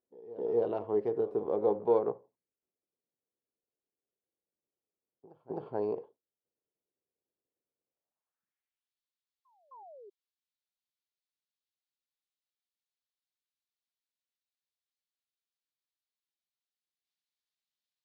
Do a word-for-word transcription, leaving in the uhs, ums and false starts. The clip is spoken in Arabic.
يا لهوي كده تبقى جبارة. ده حقيقة.